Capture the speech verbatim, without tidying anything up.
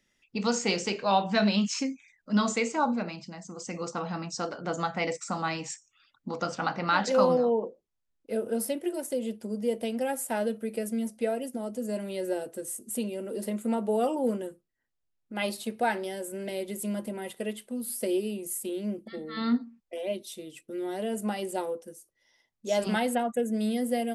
E você, eu sei que, obviamente, não sei se é obviamente, né? Se você gostava realmente só da- das matérias que são mais voltadas para Não, matemática ou não. Eu, eu, eu sempre gostei de tudo e é até engraçado porque as minhas piores notas eram em exatas. Sim, eu, eu sempre fui uma boa aluna, mas, tipo, ah, minhas médias em matemática era tipo seis, cinco, Hum, sete, tipo, não eram as mais altas. E as sim. mais altas minhas eram